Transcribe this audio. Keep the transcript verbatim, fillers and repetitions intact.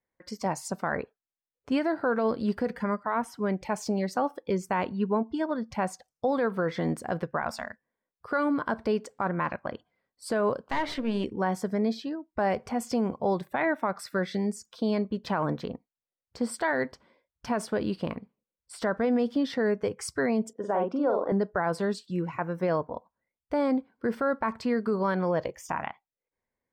to test Safari. The other hurdle you could come across when testing yourself is that you won't be able to test older versions of the browser. Chrome updates automatically, so that should be less of an issue, but testing old Firefox versions can be challenging. To start, test what you can. Start by making sure the experience is ideal in the browsers you have available. Then refer back to your Google Analytics data.